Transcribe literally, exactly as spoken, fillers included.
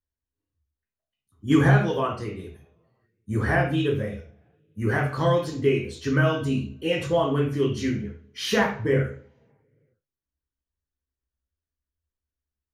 You have Lavonte David. You have Vita Vea. You have Carlton Davis, Jamel Dean, Antoine Winfield Junior, Shaq Barrett.